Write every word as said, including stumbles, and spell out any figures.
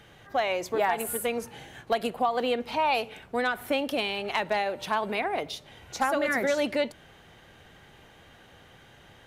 Place. We're yes. fighting for things like equality in pay. We're not thinking about child marriage. Child so marriage. It's really good.